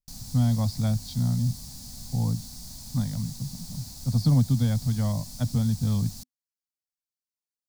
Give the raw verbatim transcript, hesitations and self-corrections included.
meg azt lehet csinálni, hogy... Na igen, mondjuk azt nem tudom. Tehát azt tudom, hogy tud ilyet, hogy a Apple-nél például, hogy